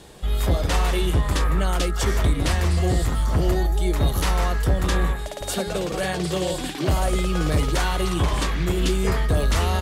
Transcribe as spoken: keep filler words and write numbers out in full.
Ferrari नाले छुट्टी Lambo होर की वखावा थोनू छड़ो रहन दो लाई मैं यारी मिली दगा